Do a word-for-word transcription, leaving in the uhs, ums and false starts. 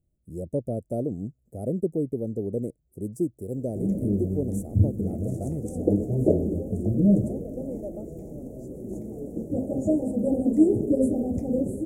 எப்ப பார்த்தாலும் கரண்ட் போயிட்டு வந்த உடனே ஃப்ரிட்ஜை திறந்தாலே கெட்டு போன சாப்பாட்டு நாட்டம் தான் அடிக்கும்.